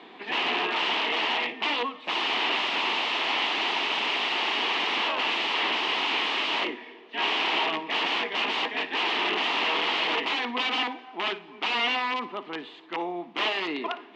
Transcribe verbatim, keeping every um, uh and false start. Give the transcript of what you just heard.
I was bound for Frisco Bay.